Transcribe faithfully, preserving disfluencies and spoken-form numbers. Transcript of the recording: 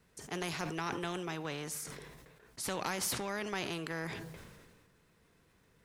and they have not known my ways. So I swore in my anger,